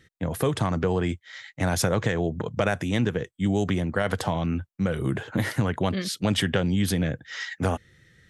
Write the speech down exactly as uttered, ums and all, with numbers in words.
you know, photon ability. And I said, okay, well, but at the end of it, you will be in graviton mode. Like once, mm. once you're done using it. And they're like,